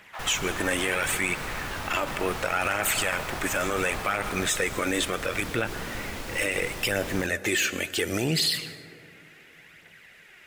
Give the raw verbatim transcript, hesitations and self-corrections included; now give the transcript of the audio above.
Σου την Αγία Γραφή από τα ράφια που πιθανόν να υπάρχουν στα εικονίσματα δίπλα ε, και να τη μελετήσουμε κι εμείς